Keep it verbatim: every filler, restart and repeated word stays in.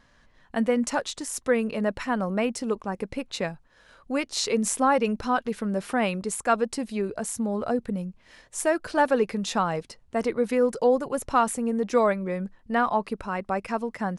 and then touched a spring in a panel made to look like a picture, which, in sliding partly from the frame, discovered to view a small opening, so cleverly contrived that it revealed all that was passing in the drawing-room now occupied by Cavalcanti.